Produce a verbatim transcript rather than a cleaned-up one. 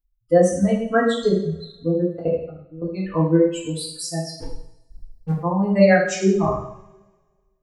Doesn't make much difference whether they are brilliant or rich or successful, if only they are true hearted.